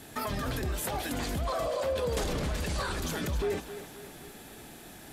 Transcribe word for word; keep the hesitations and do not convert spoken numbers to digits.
I'm nothing to something. Don't